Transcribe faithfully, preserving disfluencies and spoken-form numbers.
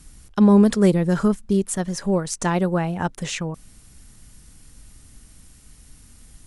A moment later, the hoofbeats of his horse died away up the shore.